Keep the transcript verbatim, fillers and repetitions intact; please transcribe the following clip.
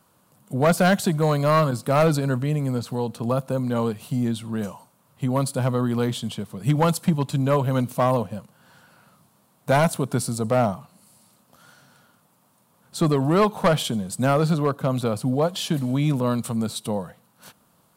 what's actually going on is God is intervening in this world to let them know that he is real. He wants to have a relationship with. He wants people to know him and follow him. That's what this is about. So the real question is, now this is where it comes to us, what should we learn from this story?